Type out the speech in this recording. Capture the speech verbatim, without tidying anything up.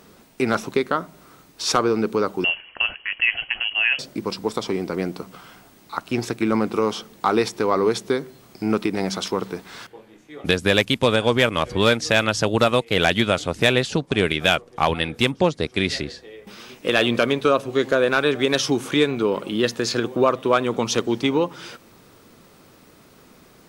en Azuqueca sabe dónde puede acudir. Y por supuesto a su ayuntamiento. A quince kilómetros al este o al oeste no tienen esa suerte. Desde el equipo de gobierno azudense han asegurado que la ayuda social es su prioridad, aun en tiempos de crisis. El Ayuntamiento de Azuqueca de Henares viene sufriendo, y este es el cuarto año consecutivo,